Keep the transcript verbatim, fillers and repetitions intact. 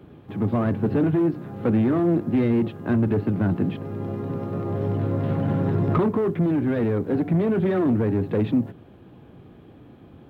to provide facilities for the young, the aged and the disadvantaged. Concord Community Radio is a community-owned radio station